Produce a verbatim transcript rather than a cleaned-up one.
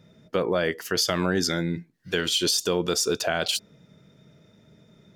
but like for some reason there's just still this attached